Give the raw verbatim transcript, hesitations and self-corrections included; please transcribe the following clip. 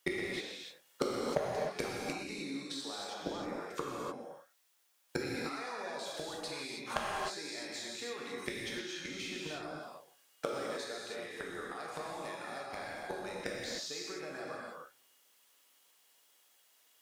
safer than ever.